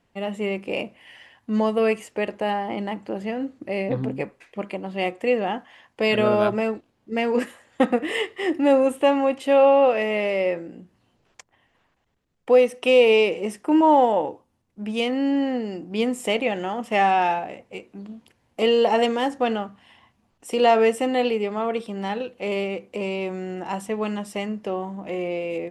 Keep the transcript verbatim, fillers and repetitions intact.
Era así de que modo experta en actuación, eh, Ujú, porque, porque no soy actriz, ¿verdad? es Pero verdad. me, me, gu- me gusta mucho, eh, pues que es como bien, bien serio, ¿no? O sea, eh, el, además, bueno. Si la ves en el idioma original, eh, em, hace buen acento. eh,